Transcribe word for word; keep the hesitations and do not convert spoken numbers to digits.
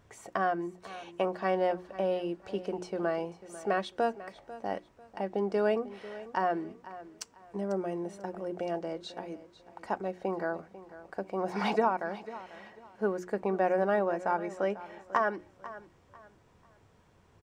um, and kind of a peek into my Smash book that I've been doing. Um, never mind this ugly bandage. I cut my finger cooking with my daughter, who was cooking better than I was, obviously. Um,